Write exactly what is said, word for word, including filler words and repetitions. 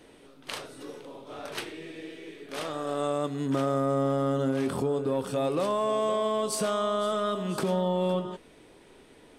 من ای خدا خلاصم کن